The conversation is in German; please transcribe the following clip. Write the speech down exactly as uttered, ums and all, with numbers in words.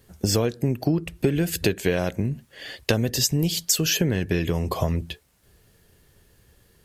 sollten gut belüftet werden, damit es nicht zu Schimmelbildung kommt.